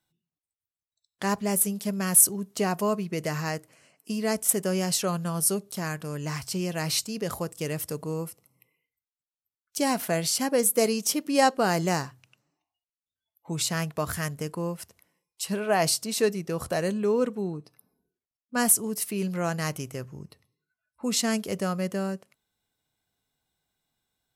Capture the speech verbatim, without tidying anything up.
قبل از اینکه مسعود جوابی بدهد، ایرج صدایش را نازک کرد و لهجه رشتی به خود گرفت و گفت: جعفر، شب از دریچه بیا بالا. هوشنگ با خنده گفت: چرا رشتی شدی؟ دختره لور بود. مسعود فیلم را ندیده بود. هوشنگ ادامه داد: